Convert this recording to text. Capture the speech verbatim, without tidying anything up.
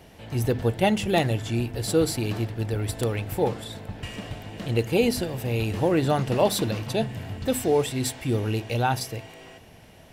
is the potential energy associated with the restoring force. In the case of a horizontal oscillator, the force is purely elastic.